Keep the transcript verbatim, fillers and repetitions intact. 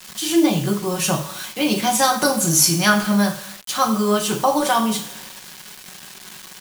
这是哪个歌手？因为你看像邓紫棋那样，他们唱歌是包括张碧晨。